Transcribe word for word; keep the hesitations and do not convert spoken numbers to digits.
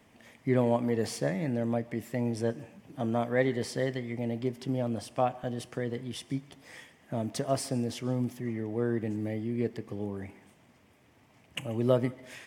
you don't want me to say, and there might be things that I'm not ready to say that you're going to give to me on the spot. I just pray that you speak um, to us in this room through your word, and may you get the glory. Uh, we love you.